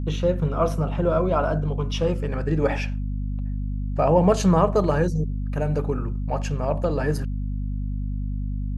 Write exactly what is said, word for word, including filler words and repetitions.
مش شايف ان ارسنال حلو قوي على قد ما كنت شايف ان مدريد وحشه. فهو ماتش النهارده اللي هيظهر الكلام ده كله، ماتش النهارده اللي هيظهر.